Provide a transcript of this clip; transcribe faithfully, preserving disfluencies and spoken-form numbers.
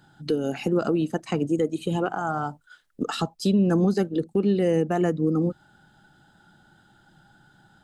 ده حلوة قوي، فتحة جديدة دي فيها بقى حاطين نموذج لكل بلد ونموذج